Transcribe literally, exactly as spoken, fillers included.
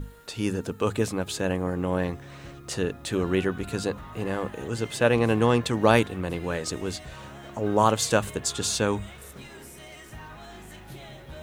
tea that the book isn't upsetting or annoying to, to a reader, because it, you know, it was upsetting and annoying to write in many ways. It was a lot of stuff that's just so